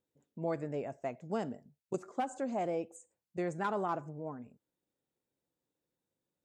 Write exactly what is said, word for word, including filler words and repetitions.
more than they affect women. With cluster headaches, there's not a lot of warning.